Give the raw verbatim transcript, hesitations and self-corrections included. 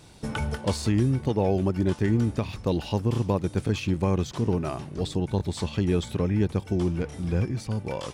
الصين تضع مدينتين تحت الحظر بعد تفشي فيروس كورونا، والسلطات الصحية الأسترالية تقول لا إصابات.